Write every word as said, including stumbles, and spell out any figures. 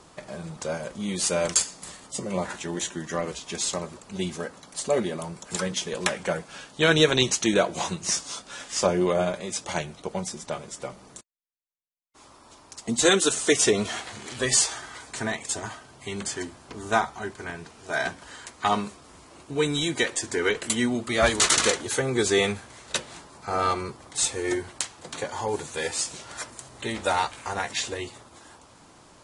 and uh, use um, something like a jewellery screwdriver to just sort of lever it slowly along, and eventually it'll let go. You only ever need to do that once, so uh, it's a pain, but once it's done, it's done. In terms of fitting this connector into that open end there, um, when you get to do it, you will be able to get your fingers in um, to get hold of this, do that, and actually